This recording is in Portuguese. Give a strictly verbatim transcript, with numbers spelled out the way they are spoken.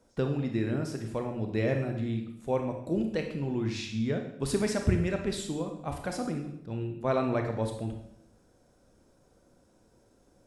Então, liderança de forma moderna, de forma com tecnologia, você vai ser a primeira pessoa a ficar sabendo. Então, vai lá no like a boss ponto com.